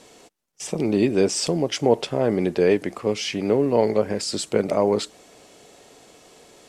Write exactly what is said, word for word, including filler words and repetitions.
Suddenly there's so much more time in a day because she no longer has to spend hours